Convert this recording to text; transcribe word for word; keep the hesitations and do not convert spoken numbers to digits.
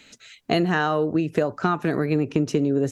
and how we feel confident we're going to continue with this